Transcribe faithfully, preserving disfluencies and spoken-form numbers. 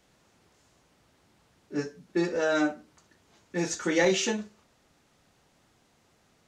uh, Earth's creation,